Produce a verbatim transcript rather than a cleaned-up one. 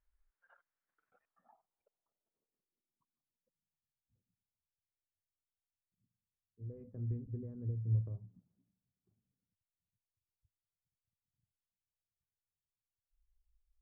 ليه كان بينزل يعمل ايه في المطاعم؟